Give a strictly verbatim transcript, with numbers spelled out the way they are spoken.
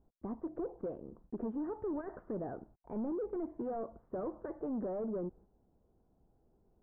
that's a good thing because you have to work for them. And then you're going to feel so freaking good when